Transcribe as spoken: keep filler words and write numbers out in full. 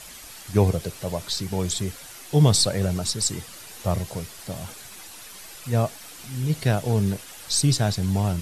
johdatettavaksi voisi omassa elämässäsi tarkoittaa? Ja mikä on sisäisen maailman